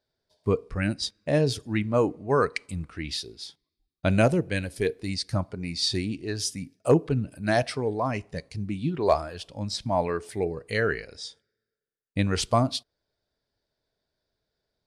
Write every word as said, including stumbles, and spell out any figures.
footprints as remote work increases. Another benefit these companies see is the open natural light that can be utilized on smaller floor areas. In response